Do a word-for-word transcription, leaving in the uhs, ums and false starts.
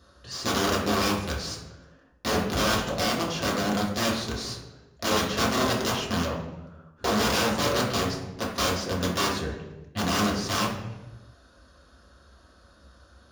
to see the office, and left all the children of Tarsus, and the children of Ishmael, who were over against the face of the desert, and on the south